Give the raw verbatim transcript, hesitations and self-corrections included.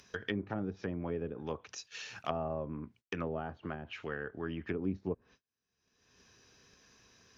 in kind of the same way that it looked um, in the last match, where where you could at least look